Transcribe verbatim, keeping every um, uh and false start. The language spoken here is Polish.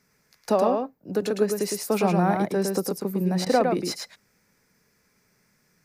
to, do czego jesteś stworzona i to jest to, co powinnaś robić.